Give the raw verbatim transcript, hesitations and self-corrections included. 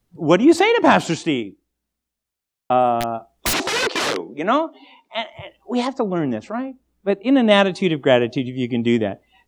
what do you say to Pastor Steve? Uh, thank you, you know? And, and we have to learn this, right? But in an attitude of gratitude, if you can do that.